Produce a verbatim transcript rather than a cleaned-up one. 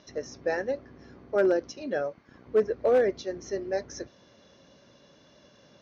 Hispanic or Latino with origins in Mexico.